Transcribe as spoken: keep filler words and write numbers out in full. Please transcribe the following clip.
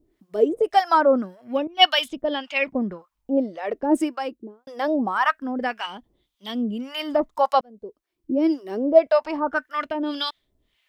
Bicycle ಮಾರೋನು ಒಳ್ಳೆ bicycle ಅಂತ್ ಹೇಳ್ಕೊಂಡು ಈ ಲಡ್ಕಾಸಿ ಬೈಕ್‌ನ ನಂಗ್ ಮಾರಕ್ ನೋಡ್ದಾಗ ನಂಗ್ ಇನ್ನಿಲ್ದಷ್ಟ್ ಕೋಪ ಬಂತು. ಏನ್ ನಂಗೇ ಟೋಪಿ ಹಾಕಕ್ ನೋಡ್ತಾನವ್ನು!